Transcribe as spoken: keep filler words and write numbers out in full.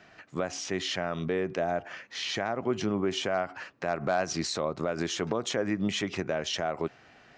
و سه شنبه در شرق و جنوب شرق در بعضی ساعات وزش باد شدید میشه که در شرق و